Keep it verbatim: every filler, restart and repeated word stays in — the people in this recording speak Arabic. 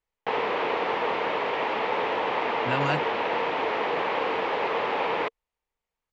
لو هت